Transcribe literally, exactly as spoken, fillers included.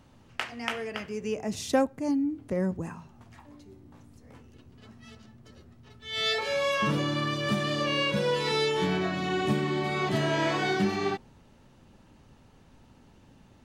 And now we're going to do the Ashokan Farewell.